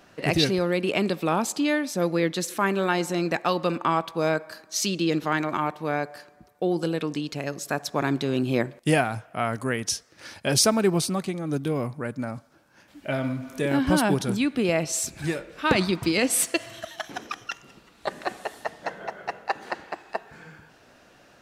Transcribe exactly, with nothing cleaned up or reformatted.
Actually already end of last year, so we're just finalizing the album artwork, C D and vinyl artwork, all the little details. That's what I'm doing here. Yeah, uh, great. Uh, somebody was knocking on the door right now. Um, der Aha, Postbote. U P S. Yeah. Hi, U P S.